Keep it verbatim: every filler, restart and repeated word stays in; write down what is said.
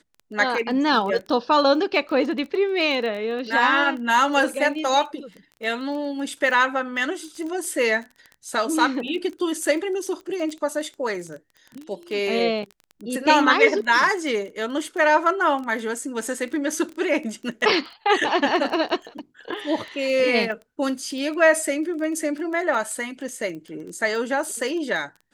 naquele ah, não, dia. Eu tô falando que é coisa de primeira. Eu já. Ah, não, mas você é top. Tudo. Eu não esperava menos de você. Eu sabia que tu sempre me surpreende com essas coisas. Porque. É, não, na verdade, um... eu não esperava, não, mas assim, você sempre me surpreende, né? Porque é. contigo é sempre, vem sempre o melhor, sempre, sempre. Isso aí eu já sei já.